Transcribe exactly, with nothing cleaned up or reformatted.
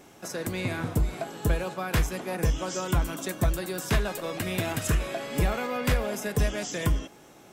Ser mía, pero parece que recordó la noche cuando yo se lo comía. Y ahora volvió ese T B T.